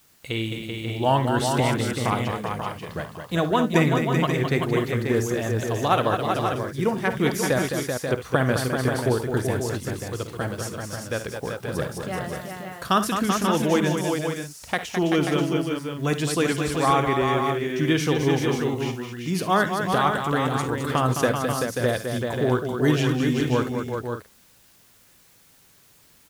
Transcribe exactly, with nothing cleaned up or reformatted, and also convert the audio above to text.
a longer standing project. project. Right. You know, one thing that you need to take away from this, and a lot of our, you don't have to accept the premise that the court presents to you, or the premise that the court presents to you. Constitutional avoidance, textualism, legislative prerogative, judicial overreach, these aren't doctrines or concepts that the court originally worked